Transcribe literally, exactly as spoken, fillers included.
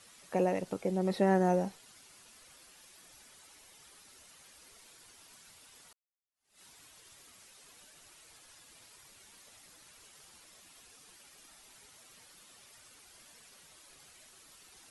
Calaver, porque no me suena nada.